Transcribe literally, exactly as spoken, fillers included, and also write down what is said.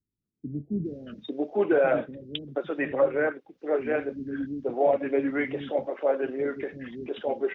C'est beaucoup de, c'est beaucoup de, de ça, des projets, beaucoup de projets, de, de voir, d'évaluer qu'est-ce qu'on peut faire de mieux, qu'est-ce qu'on peut